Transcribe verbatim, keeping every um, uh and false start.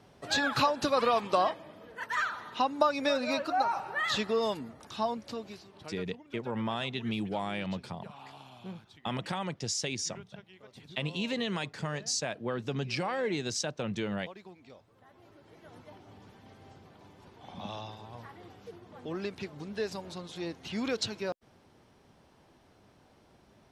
지금 카운터가 들어갑니다. 한 방이면 이게 끝나. 지금 카운터 기술. Did it reminded me why I'm a comic. I'm a comic to say something. And even in my current set, where the majority of the set that I'm doing right. 아, 올림픽 문대성 선수의 디우려차기.